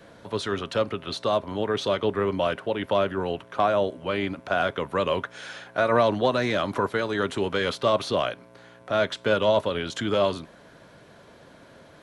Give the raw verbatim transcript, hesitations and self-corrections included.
Officers attempted to stop a motorcycle driven by twenty-five-year-old Kyle Wayne Pack of Red Oak at around one a m for failure to obey a stop sign. Pack sped off on his two thousand